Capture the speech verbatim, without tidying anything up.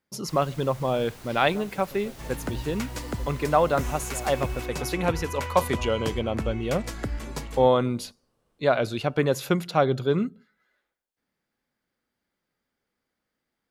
ist, mache ich mir nochmal meinen eigenen Kaffee, setze mich hin und genau dann passt es einfach perfekt. Deswegen habe ich es jetzt auch Coffee Journal genannt bei mir. Und ja, also ich hab, bin jetzt fünf Tage drin.